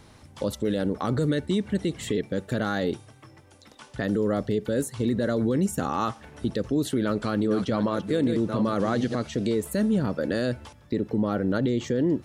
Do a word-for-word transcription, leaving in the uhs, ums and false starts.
ඔස්ට්‍රේලියානු අගමැති ප්‍රතික්ෂේප කරයි. පැන්ඩෝරා පේපර්ස් හෙළිදරව්ව නිසා හිටපු ශ්‍රී ලංකා නියෝජ්‍ය අමාත්‍ය නිරුපමා රාජපක්ෂගේ සැමියා වන තිරුකුමාර නඩේෂන්